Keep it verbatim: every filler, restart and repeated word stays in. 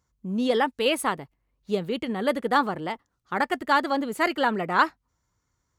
நீயெல்லாம் பேசாத. என் வீட்டு நல்லதுக்கு தான் வரல, அடக்கத்துக்காவது வந்து விசாரிக்கலாம்லடா.